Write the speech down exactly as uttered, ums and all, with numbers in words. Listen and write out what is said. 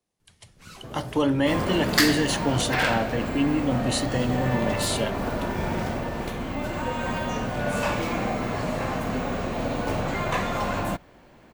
Attualmente la chiesa è sconsacrata e quindi non vi si tengono messe.